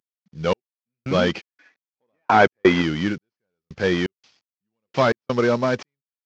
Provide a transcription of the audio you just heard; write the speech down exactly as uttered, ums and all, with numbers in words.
Nope. Mm-hmm. Like, I pay you. You didn't pay you. Fight somebody on my team.